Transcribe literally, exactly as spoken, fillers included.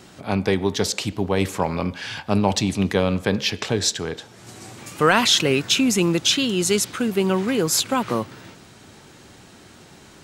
and they will just keep away from them and not even go and venture close to it. For Ashley, choosing the cheese is proving a real struggle.